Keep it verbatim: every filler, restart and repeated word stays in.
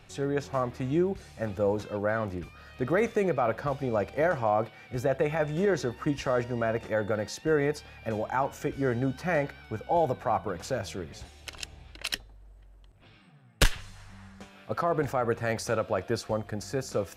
serious harm to you and those around you. The great thing about a company like AirHog is that they have years of pre-charged pneumatic air gun experience and will outfit your new tank with all the proper accessories. A carbon fiber tank setup like this one consists of